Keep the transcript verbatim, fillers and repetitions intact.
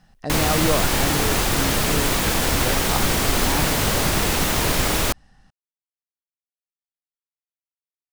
and now your annual